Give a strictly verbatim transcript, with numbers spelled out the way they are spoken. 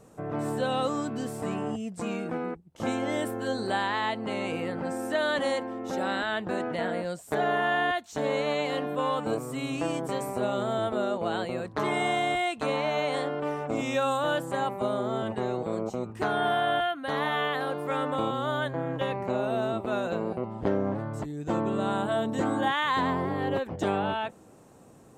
Sowed the seeds, you kissed the lightning, the sun had shined, but now you're searching for the seeds of summer while you're digging yourself under. Won't you come out from undercover to the blinding light of dark?